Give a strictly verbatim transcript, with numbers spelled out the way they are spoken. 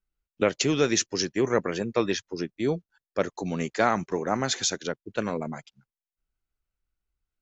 L'arxiu de dispositiu representa el dispositiu per comunicar amb programes que s'executen en la màquina.